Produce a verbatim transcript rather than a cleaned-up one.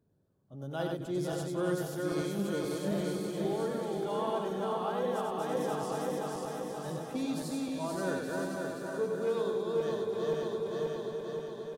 On the night of Jesus' birth, the angels sang, "Glory to God in the highest, and peace on earth, goodwill